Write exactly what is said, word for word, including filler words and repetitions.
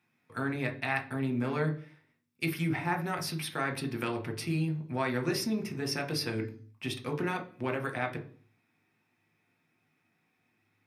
Ernie at, at Ernie Miller. If you have not subscribed to Developer Tea, while you're listening to this episode, just open up whatever app it